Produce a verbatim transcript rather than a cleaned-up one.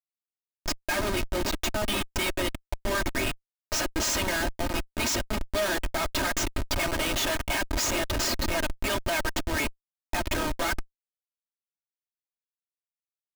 Beverly Hills attorney David Corddry said the singer only recently learned about toxic contamination at the Santa Susana Field Laboratory after a rock